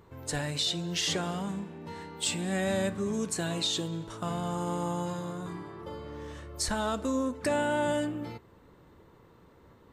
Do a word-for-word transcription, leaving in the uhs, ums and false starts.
在心上却不在身旁，他不敢